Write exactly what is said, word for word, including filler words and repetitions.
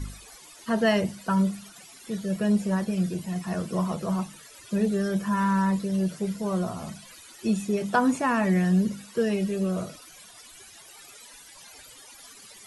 他在当就是跟其他电影比起来他有多好多好，我就觉得他就是突破了一些当下人对这个